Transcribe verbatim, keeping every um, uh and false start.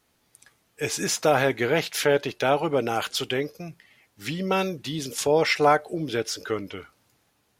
Es ist daher gerechtfertigt, darüber nachzudenken, wie man diesen Vorschlag umsetzen könnte.